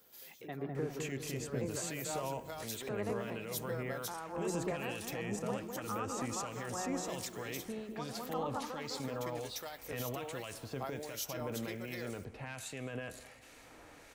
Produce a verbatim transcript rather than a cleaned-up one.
And because two teaspoons of sea salt, I'm just going to grind it over here. And this is kind of a taste. I like quite a bit of sea salt here. And sea salt's great because it's full of trace minerals and electrolytes. Specifically, it's got quite a bit of magnesium and potassium in it.